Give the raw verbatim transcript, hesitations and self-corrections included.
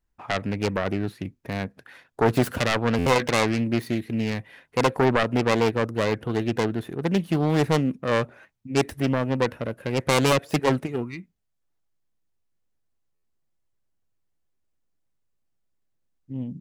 हारने के बाद ही तो सीखते हैं। कोई चीज़ खराब होने के बाद ड्राइविंग भी सीखनी है, कह रहे कोई बात नहीं, पहले एक आध गाइड ठोकेगी तभी तो सीख, पता नहीं क्यों ऐसा मिथ दिमाग में बैठा रखा है कि पहले आपसे गलती होगी। हम्म।